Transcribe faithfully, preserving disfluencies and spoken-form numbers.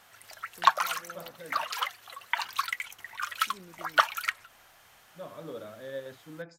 Dimmi, dimmi. No, allora, eh, sull'ex